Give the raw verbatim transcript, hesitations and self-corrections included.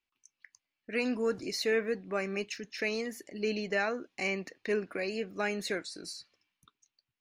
Ringwood is served by Metro Trains' Lilydale and Belgrave line services.